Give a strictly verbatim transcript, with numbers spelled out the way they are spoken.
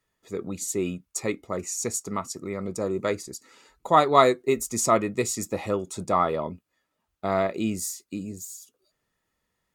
that we see take place systematically on a daily basis. Quite why it's decided this is the hill to die on. Uh, he's he's